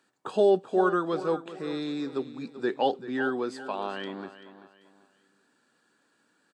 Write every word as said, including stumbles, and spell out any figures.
Cole Porter was okay. The wheat, the alt beer was fine.